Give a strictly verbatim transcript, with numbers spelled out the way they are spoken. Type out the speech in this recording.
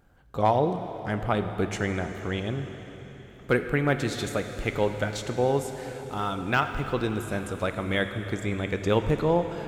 Gall, I'm probably butchering that Korean, but it pretty much is just like pickled vegetables. Um, not pickled in the sense of like American cuisine, like a dill pickle,